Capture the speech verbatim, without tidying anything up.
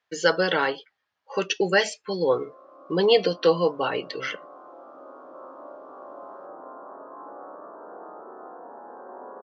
Забирай, хоч увесь полон, мені до того байдуже.